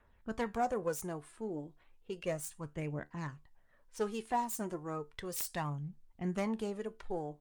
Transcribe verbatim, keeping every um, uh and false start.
But their brother was no fool. He guessed what they were at. So he fastened the rope to a stone, and then gave it a pull,